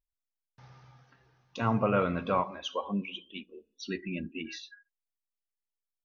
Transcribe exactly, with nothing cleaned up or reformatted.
Down below in the darkness were hundreds of people, sleeping in peace.